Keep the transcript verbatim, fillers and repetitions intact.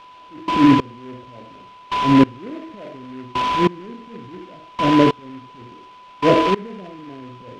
in the real problem. And the real problem is we need to reestablish and whatever they may be,